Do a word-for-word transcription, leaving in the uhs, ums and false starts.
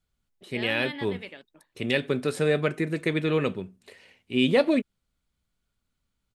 Me dan Genial, ganas de pues. ver otro. Genial, pues entonces voy a partir del capítulo uno, pues. Y ya, pues,